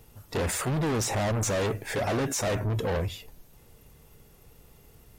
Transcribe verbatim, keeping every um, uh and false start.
Der Friede des Herrn sei für alle Zeit mit euch.